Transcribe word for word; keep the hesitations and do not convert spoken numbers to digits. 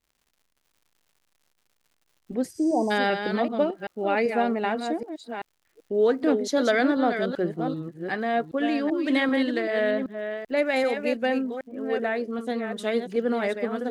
بصي بُصّي، أنا في أنا في المطبخ المطبخ وعايزة أعمل وما عشا، فيش ع وقُلت ما فيش إلا رنا اللي هتنقذني. أنا كل يوم بنعمل آآ، تلاقي بقى هو جِبَن، واللي عايز مثلًا مش عايز جبن وهياكل مثلًا